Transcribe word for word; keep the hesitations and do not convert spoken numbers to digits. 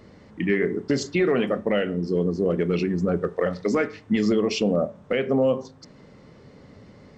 или тестирование, как правильно называть, я даже не знаю, как правильно сказать, не завершено. Поэтому